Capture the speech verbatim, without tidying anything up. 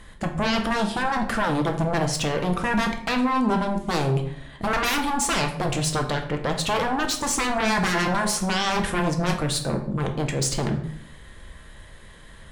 The Bradley human creed of the minister included every living thing, and the man himself interested Doctor Dexter in much the same way that a loose slide for his microscope might interest him.